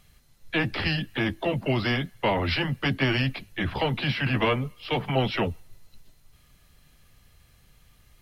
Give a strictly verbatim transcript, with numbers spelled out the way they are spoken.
Écrit et composé par Jim Peterick et Frankie Sullivan, sauf mention.